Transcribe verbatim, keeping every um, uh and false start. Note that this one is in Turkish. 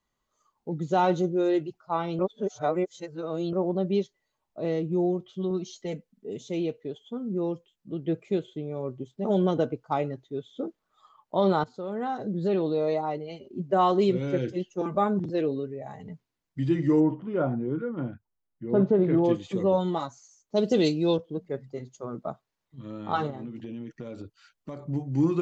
O güzelce böyle bir kaynıyor. Ona bir e, yoğurtlu işte şey yapıyorsun. Yoğurtlu döküyorsun yoğurdu üstüne. Onunla da bir kaynatıyorsun. Ondan sonra güzel oluyor yani. İddialıyım. Evet. Köfteli çorbam güzel olur yani. Bir de yoğurtlu yani öyle mi? Yoğurtlu tabii tabii yoğurtsuz çorba olmaz. Tabii tabii yoğurtlu köfteli çorba. Ee, Aynen. Onu bir denemek lazım. Bak bu, bunu da